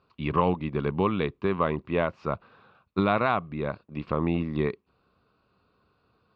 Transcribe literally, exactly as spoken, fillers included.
i roghi delle bollette, va in piazza la rabbia di famiglie